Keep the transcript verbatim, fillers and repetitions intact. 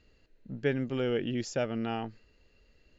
Bin blue at U seven now.